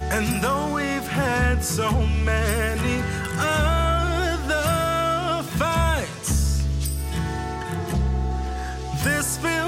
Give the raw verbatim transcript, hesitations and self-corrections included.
And though we've had so many other fights, this feels